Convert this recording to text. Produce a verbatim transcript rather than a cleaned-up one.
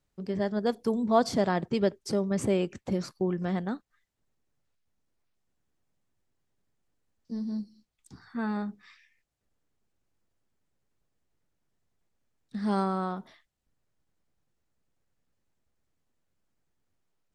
उनके साथ मतलब तुम बहुत शरारती बच्चों में से एक थे स्कूल में, है ना? हम्म। हाँ। हाँ।